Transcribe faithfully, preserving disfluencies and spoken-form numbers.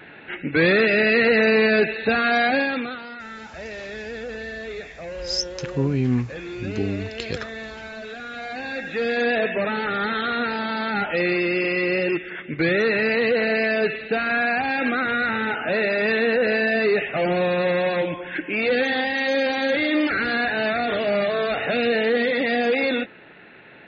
Strójim bunkier. جبرائيل بالسماء يحوم يمع روحي